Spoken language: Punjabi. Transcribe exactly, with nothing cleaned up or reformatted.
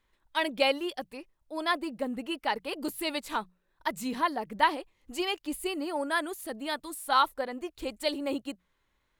ਅਣਗਹਿਲੀ ਅਤੇ ਉਹਨਾਂ ਦੀ ਗੰਦਗੀ ਕਰਕੇ ਗੁੱਸੇ ਵਿੱਚ ਹਾਂ। ਅਜਿਹਾ ਲੱਗਦਾ ਹੈ ਜਿਵੇਂ ਕਿਸੇ ਨੇ ਉਨ੍ਹਾਂ ਨੂੰ ਸਦੀਆਂ ਤੋਂ ਸਾਫ਼ ਕਰਨ ਦੀ ਖੇਚੱਲ ਹੀ ਨਹੀਂ ਕੀਤੀ।